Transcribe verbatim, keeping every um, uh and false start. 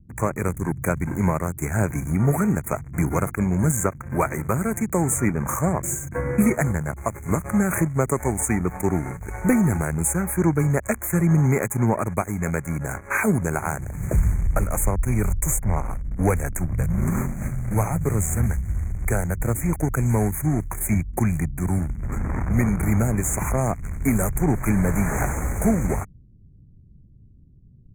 طائرة ركاب الإمارات هذه مغلفة بورق ممزق وعبارة توصيل خاص، لأننا أطلقنا خدمة توصيل الطرود بينما نسافر بين أكثر من مئة وأربعين مدينة حول العالم. الأساطير تصنع ولا تولد، وعبر الزمن كانت رفيقك الموثوق في كل الدروب، من رمال الصحراء إلى طرق المدينة. قوة